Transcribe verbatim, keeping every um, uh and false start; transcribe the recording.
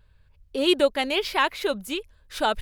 এই দোকানের শাকসবজি সব